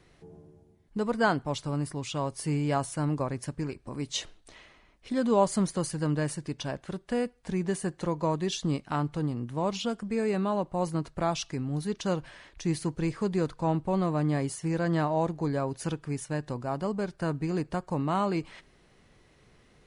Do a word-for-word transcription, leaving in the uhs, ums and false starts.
Dobar dan, poštovani slušaoci, ja sam Gorica Pilipović. hiljadu osamsto sedamdeset četvrte. tridesettrogodišnji Antonin Dvoržak bio je malo poznat praški muzičar, čiji su prihodi od komponovanja i sviranja orgulja u crkvi Svetog Adalberta bili tako mali